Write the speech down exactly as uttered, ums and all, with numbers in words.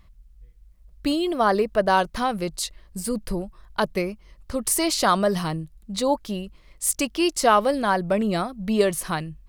ਪੀਣ ਵਾਲੇ ਪਦਾਰਥਾਂ ਵਿੱਚ ਜ਼ੁਥੋ ਅਤੇ ਥੁਟਸੇ ਸ਼ਾਮਲ ਹਨ, ਜੋ ਕਿ ਸਟਿੱਕੀ ਚਾਵਲ ਨਾਲ ਬਣੀਆਂ ਬੀਅਰਜ਼ ਹਨ।